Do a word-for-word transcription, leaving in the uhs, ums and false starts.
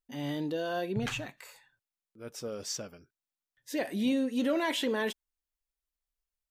and uh, give me a check. That's a seven. So yeah, you, you don't actually manage